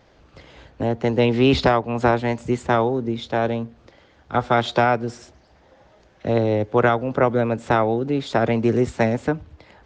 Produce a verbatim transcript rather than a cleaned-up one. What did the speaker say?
né, tendo em vista alguns agentes de saúde estarem afastados é, por algum problema de saúde, estarem de licença,